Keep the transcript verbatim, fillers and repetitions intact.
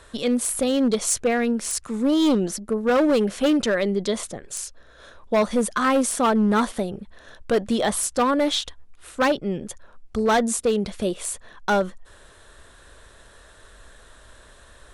The insane, despairing screams growing fainter in the distance, while his eyes saw nothing but the astonished, frightened, blood-stained face of